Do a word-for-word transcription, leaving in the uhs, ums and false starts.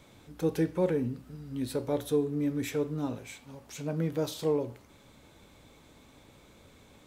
Do tej pory nie za bardzo umiemy się odnaleźć, no, przynajmniej w astrologii.